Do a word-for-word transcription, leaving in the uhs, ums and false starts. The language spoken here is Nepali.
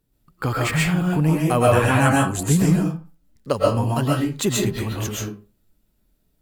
कक्षामा कुनै अवधारणा बुझ्दिनँ तब म अलि चिन्तित हुन्छु।